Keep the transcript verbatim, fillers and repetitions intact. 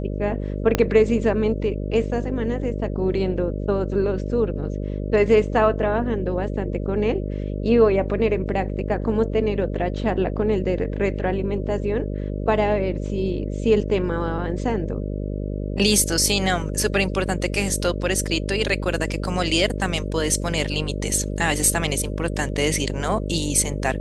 práctica, porque precisamente esta semana se está cubriendo todos los turnos. Entonces he estado trabajando bastante con él y voy a poner en práctica como tener otra charla con él de retroalimentación para ver si, si el tema va avanzando. Listo, sí, no, súper importante que es todo por escrito y recuerda que como líder también puedes poner límites. A veces también es importante decir no y sentar